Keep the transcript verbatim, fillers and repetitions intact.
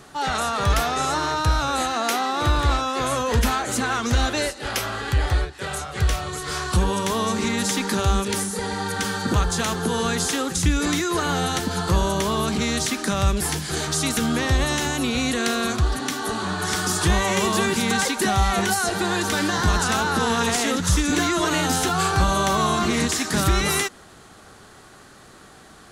Oh, part-time love it. Oh, here she comes. Watch out, boy, she'll chew you up. Oh, here she comes. She's a man-eater. Oh, here she comes. Watch out, boy, she'll chew you up. Oh, here she comes.